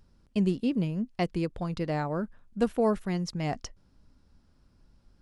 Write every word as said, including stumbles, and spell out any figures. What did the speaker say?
In the evening, at the appointed hour, the four friends met.